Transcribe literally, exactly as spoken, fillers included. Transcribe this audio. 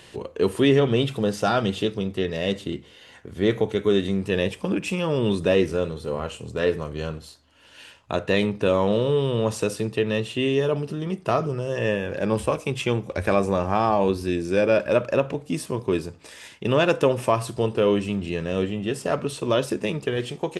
Eu fui realmente começar a mexer com internet, ver qualquer coisa de internet quando eu tinha uns dez anos, eu acho, uns dez nove anos. Até então, o acesso à internet era muito limitado, né? Era não só quem tinha aquelas lan houses, era, era, era pouquíssima coisa. E não era tão fácil quanto é hoje em dia, né? Hoje em dia você abre o celular, você tem internet em qualquer